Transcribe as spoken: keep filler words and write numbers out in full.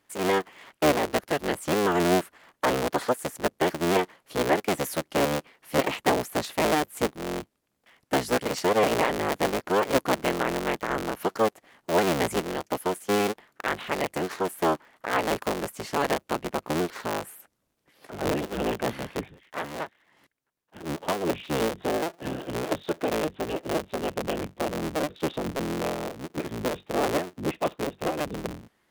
إلى الدكتور نسيم معلوف المتخصص بالتغذية في مركز السكري في إحدى مستشفيات سيدني. تجدر الإشارة إلى أن هذا اللقاء يقدم معلومات عامة فقط، ولمزيد من التفاصيل عن حالة خاصة عليكم باستشارة طبيبكم الخاص. أول شيء السكري يتصنف بالقانون خصوصا بأستراليا، مش بس بأستراليا